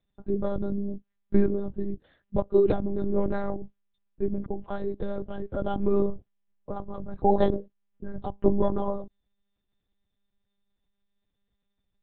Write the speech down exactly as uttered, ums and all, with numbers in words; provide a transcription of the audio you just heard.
thì mà nên riêng thì bất cứ làm một người nào thì mình cũng phải phải đảm mưa và phải cố gắng tập trung vào nó.